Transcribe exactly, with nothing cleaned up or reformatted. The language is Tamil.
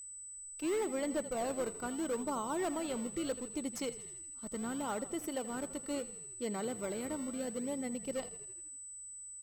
கீழே விழுந்தப்ப ஒரு கல்லு ரொம்ப ஆழமா என் முட்டில குத்திடுச்சு. அதனால அடுத்த சில வாரத்துக்கு என்னால விளையாட முடியாதுன்னு நினைக்கிறேன்.